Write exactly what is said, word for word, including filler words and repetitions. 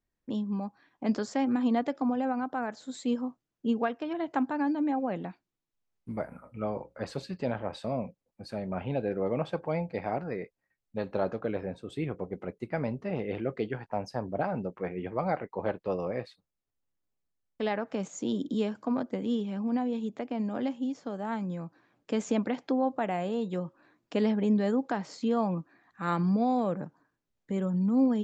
mismo. Entonces, imagínate cómo le van a pagar sus hijos, igual que ellos le están pagando a mi abuela. Bueno, lo, eso sí tienes razón. O sea, imagínate, luego no se pueden quejar de, del trato que les den sus hijos, porque prácticamente es lo que ellos están sembrando, pues ellos van a recoger todo eso. Claro que sí, y es como te dije, es una viejita que no les hizo daño, que siempre estuvo para ellos, que les brindó educación, amor, pero no,